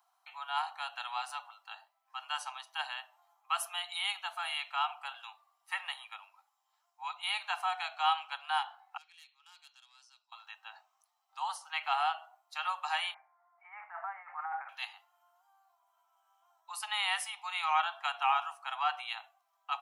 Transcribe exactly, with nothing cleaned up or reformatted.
गुनाह का दरवाज़ा खुलता है। बंदा समझता है बस मैं एक दफ़ा ये काम कर लूँ फिर नहीं करूँगा। वो एक दफ़ा का काम करना अगले गुनाह का दरवाज़ा खोल देता है। दोस्त ने कहा चलो भाई एक दफ़ा ये गुनाह करते हैं। उसने ऐसी बुरी औरत का तारुफ करवा दिया। अब